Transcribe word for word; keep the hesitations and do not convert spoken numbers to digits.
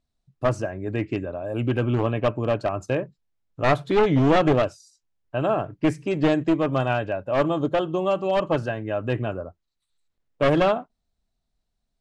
फंस जाएंगे। देखिए जरा, एलबीडब्ल्यू होने का पूरा चांस है। राष्ट्रीय युवा दिवस है ना, किसकी जयंती पर मनाया जाता है? और मैं विकल्प दूंगा तो और फंस जाएंगे आप, देखना जरा। पहला